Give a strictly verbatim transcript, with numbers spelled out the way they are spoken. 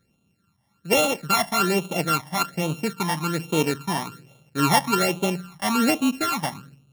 They therefore list as our top ten system administrator tasks. We hope you like them, and we hope you share them.